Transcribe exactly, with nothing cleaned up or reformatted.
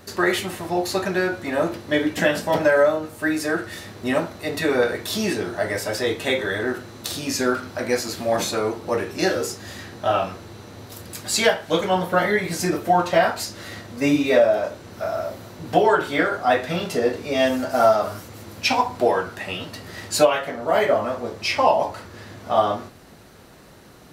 Inspiration for folks looking to, you know, maybe transform their own freezer, you know, into a keyser. I guess I say kegerator. Keyser, I guess, is more so what it is. Um, so yeah, looking on the front here, you can see the four taps. The uh, uh, board here I painted in um, chalkboard paint, so I can write on it with chalk. Um,